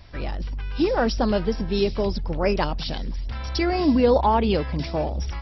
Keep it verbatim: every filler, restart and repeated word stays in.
areas. Here are some of this vehicle's great options: steering wheel audio controls,